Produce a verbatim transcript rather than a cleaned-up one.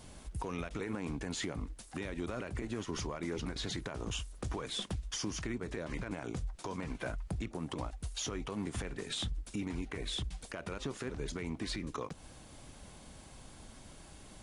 con la plena intención de ayudar a aquellos usuarios necesitados. Pues, suscríbete a mi canal, comenta, y puntúa. Soy Tony Ferdes, y mi nick es Catracho Ferdes veinticinco.